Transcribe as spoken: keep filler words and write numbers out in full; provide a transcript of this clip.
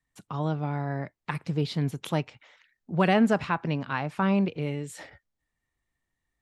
all of our activations. It's like what ends up happening, I find, is